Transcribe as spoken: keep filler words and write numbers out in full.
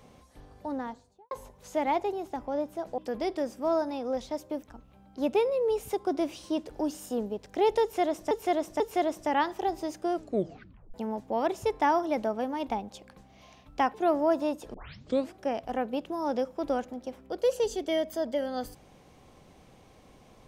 У наш час всередині знаходиться офіс. Туди дозволений лише співакам. Єдине місце, куди вхід усім відкрито, це ресторан, це ресторан, це ресторан французької кухні. На цьому поверсі та оглядовий майданчик. Так проводять виставки робіт молодих художників. У тисяча дев'ятсот дев'яносто